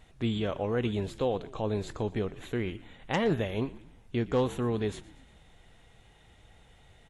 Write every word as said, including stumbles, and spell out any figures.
the uh, already installed Collins Cobuild three, and then you go through this